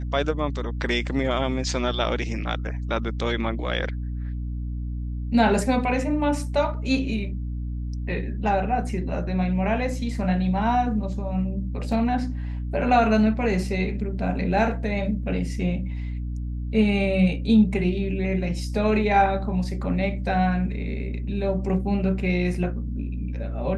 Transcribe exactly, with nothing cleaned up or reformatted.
Spider-Man, pero creí que me iba a mencionar las originales, las de Tobey Maguire. No, las que me parecen más top y, y, eh, la verdad, sí, las de Miles Morales sí son animadas, no son personas, pero la verdad me parece brutal el arte, me parece eh, increíble la historia, cómo se conectan, eh, lo profundo que es la, la- o